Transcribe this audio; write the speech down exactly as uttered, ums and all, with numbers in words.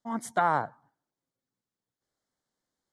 wants that.